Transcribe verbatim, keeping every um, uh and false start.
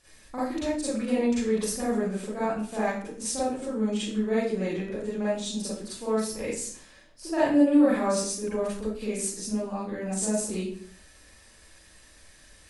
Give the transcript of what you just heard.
Architects are beginning to rediscover the forgotten fact that the Stutterford room should be regulated by the dimensions of its floor space, so that in the newer houses the dwarf bookcase is no longer a necessity.